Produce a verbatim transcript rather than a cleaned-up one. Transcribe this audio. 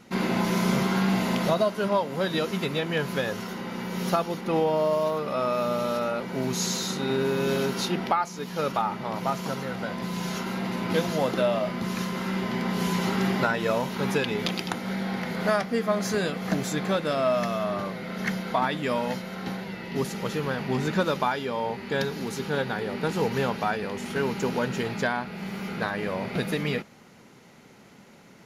然后到最后我会留一点点面粉，差不多呃五十七八十克吧，哈，八十克面粉，跟我的奶油在这里。那配方是五十克的白油，五十我先买五十克的白油跟五十克的奶油，但是我没有白油，所以我就完全加奶油。这边有。